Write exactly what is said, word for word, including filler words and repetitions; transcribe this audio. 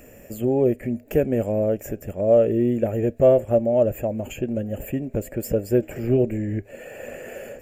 avec une caméra, et cetera. Et il n'arrivait pas vraiment à la faire marcher de manière fine parce que ça faisait toujours du,